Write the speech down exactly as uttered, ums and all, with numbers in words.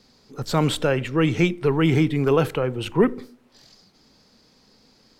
at some stage reheat the reheating the leftovers group.